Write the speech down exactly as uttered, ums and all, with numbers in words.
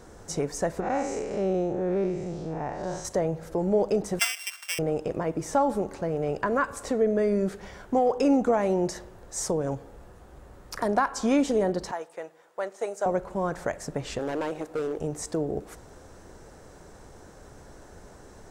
So for staying for more intervention cleaning, it may be solvent cleaning, and that's to remove more ingrained soil. And that's usually undertaken when things are required for exhibition. They may have been in store.